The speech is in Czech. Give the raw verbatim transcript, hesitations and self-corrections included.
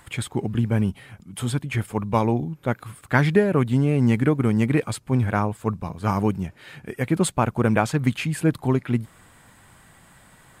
v Česku oblíbený. Co se týče fotbalu, tak v každé rodině je někdo, kdo někdy aspoň hrál fotbal závodně. Jak je to s parkourem? Dá se vyčíslit, kolik lidí